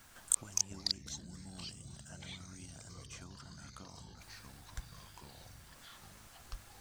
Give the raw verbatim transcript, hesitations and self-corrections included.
When he awakes in the morning, Anna Maria and the children are gone.